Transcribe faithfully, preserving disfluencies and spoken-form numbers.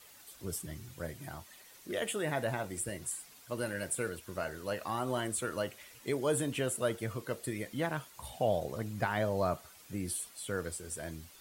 listening right now, we actually had to have these things called internet service providers, like online cert. Like it wasn't just like you hook up to the, you had to call, like dial up these services and